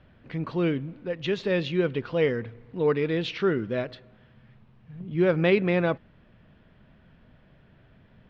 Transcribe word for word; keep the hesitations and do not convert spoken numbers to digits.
conclude that just as you have declared, Lord, it is true that you have made man up